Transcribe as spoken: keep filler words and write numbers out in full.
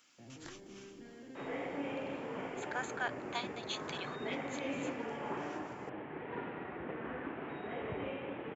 Сказка «Тайна четырех принцесс».